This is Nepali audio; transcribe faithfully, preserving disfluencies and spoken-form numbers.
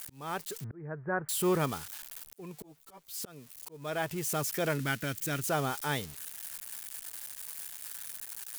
मार्च दुई हजार सोह्रमा उनको कप सङको मराठी संस्करणबाट चर्चामा आइन्।